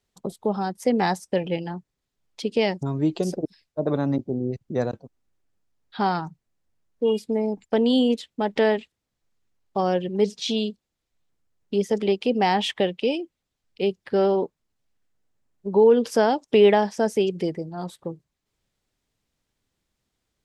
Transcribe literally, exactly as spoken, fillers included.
उसको हाथ से मैश कर लेना। ठीक है। हाँ, वीकेंड पे खाना बनाने के लिए यार तो। हाँ, तो उसमें पनीर, मटर और मिर्ची, ये सब लेके मैश करके एक अ, गोल सा पेड़ा सा शेप दे देना उसको।